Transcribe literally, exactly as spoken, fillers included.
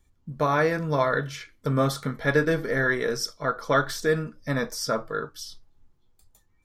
By and large, the most competitive areas are Clarkston and its suburbs.